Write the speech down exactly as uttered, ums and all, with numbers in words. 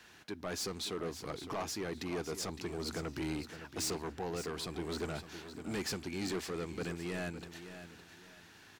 by some sort of uh, glossy idea that something was going to be a silver bullet or something was going to make something easier for them, but in the end,